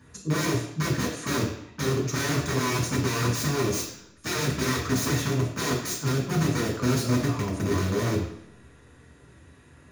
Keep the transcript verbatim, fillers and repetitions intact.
Now, look at three, and it drive derives the blind souls, followed by a procession of bikes and other vehicles on behalf of the I O.